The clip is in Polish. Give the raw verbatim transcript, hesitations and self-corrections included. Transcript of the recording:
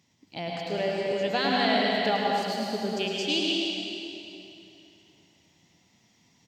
e, których używamy w domu w stosunku do dzieci,